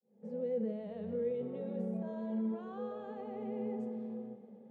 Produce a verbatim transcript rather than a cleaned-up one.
With every new sunrise